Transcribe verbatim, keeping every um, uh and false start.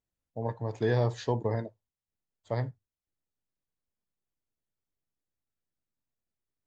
عمرك ما هتلاقيها في شبرا هنا، فاهم؟